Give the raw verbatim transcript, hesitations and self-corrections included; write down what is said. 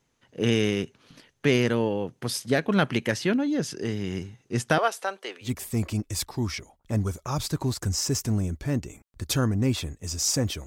Eh, pero pues ya con la aplicación, oyes, eh, está bastante bien. Strategic thinking is crucial, and with obstacles consistently impending, determination is essential.